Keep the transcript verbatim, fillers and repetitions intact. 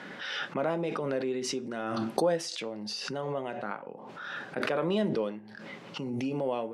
Marami akong nare-receive na questions ng mga tao. At karamihan doon, hindi mawawala